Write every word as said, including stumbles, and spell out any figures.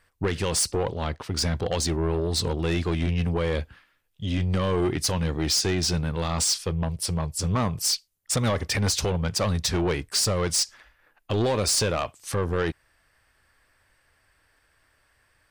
regular sport like, for example, Aussie Rules or League or Union, where you know it's on every season and it lasts for months and months and months. Something like a tennis tournament, it's only two weeks. So it's a lot of setup for a very